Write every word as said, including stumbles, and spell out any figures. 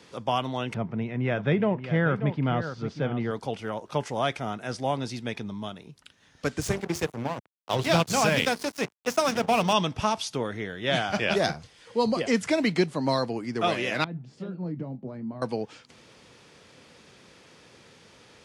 a bottom line company, and yeah, they don't yeah, care they if don't Mickey Mouse is a seventy-year-old cultural cultural icon as long as he's making the money. But the same can be said for Marvel. I was yeah, about to no, say. I think that's, that's it. It's not like they bought a mom and pop store here. Yeah, yeah. yeah. Well, yeah. it's going to be good for Marvel either way, oh, yeah. and I certainly don't blame Marvel